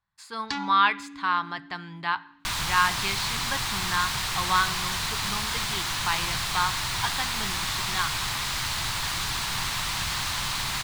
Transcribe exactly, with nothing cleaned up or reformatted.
ꯑꯃꯁꯨꯡ ꯃꯥꯔꯆ ꯊꯥ ꯃꯇꯝꯗ ꯔꯥꯖ꯭ꯌ ꯁꯤꯟꯕ ꯊꯨꯡꯅ ꯑꯋꯥꯡ ꯅꯣꯡꯆꯨꯞꯂꯣꯝꯗꯒꯤ ꯄꯥꯏꯔꯛꯄ ꯑꯀꯟꯕ ꯅꯨꯡꯁꯤꯠꯅ